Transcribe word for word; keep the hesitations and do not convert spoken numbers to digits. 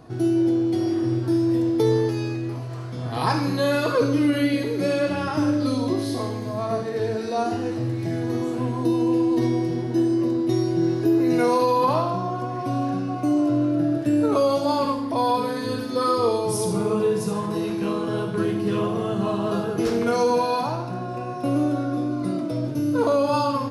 I never dreamed that I'd lose somebody like you. No, I don't wanna fall in love. This world is only gonna break your heart. No.